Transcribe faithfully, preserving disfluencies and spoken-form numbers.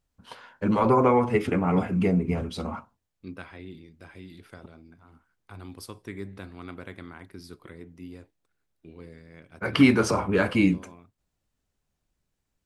الموضوع دوت هيفرق مع الواحد جامد يعني بصراحة. ده حقيقي، ده حقيقي فعلا. آه، انا انبسطت جدا وانا براجع معاك الذكريات ديت، واتمنى اكيد يا ان صاحبي شاء اكيد. الله